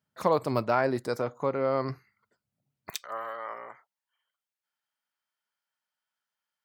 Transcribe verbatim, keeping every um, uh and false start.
hallottam a Daily-t, akkor uh, uh,